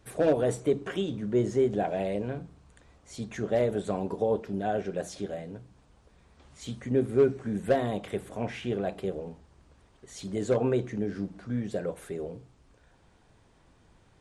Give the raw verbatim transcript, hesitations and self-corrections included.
Front resté pris du baiser de la reine, si tu rêves en grotte où nage la sirène, si tu ne veux plus vaincre et franchir l'Achéron, si désormais tu ne joues plus à l'Orphéon,